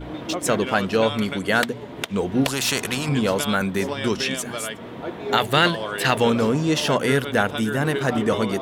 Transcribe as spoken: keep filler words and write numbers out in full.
صد و پنجاه میگوید نبوغ شعری نیازمند دو چیز است. اول، توانایی شاعر در دیدن پدیده‌های